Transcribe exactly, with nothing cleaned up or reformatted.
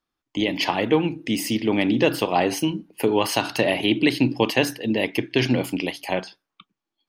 Die Entscheidung, die Siedlungen niederzureißen, verursachte erheblichen Protest in der ägyptischen Öffentlichkeit.